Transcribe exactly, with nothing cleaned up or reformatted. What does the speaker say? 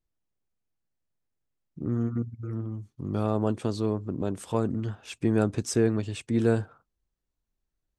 Mm, Ja, manchmal so mit meinen Freunden spielen wir am P C irgendwelche Spiele.